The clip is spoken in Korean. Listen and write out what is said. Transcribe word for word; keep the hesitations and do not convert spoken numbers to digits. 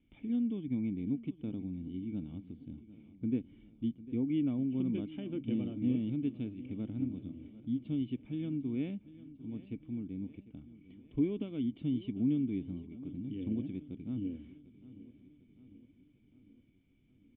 팔 년도경에 내놓겠다라고는 얘기가 나왔었어요. 근데 리, 여기 나온 거는 현대차에서 개발하는 네, 네, 현대차에서 개발을 하는 거죠. 이천이십팔 년도에 뭐 제품을 내놓겠다. 도요다가 이천이십오 년도 예상하고 있거든요. 예. 전고체 배터리가. 예.